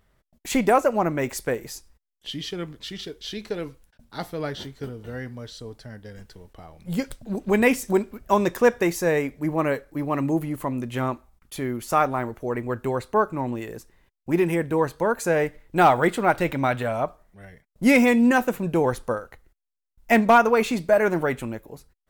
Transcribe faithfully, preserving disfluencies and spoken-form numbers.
She doesn't want to make space. She should have. She should. She could have. I feel like she could have very much so turned that into a power move. You, when they when on the clip they say we want to we want to move you from the jump to sideline reporting where Doris Burke normally is. We didn't hear Doris Burke say, "Nah, Rachel not taking my job." Right. You didn't hear nothing from Doris Burke. And by the way, she's better than Rachel Nichols.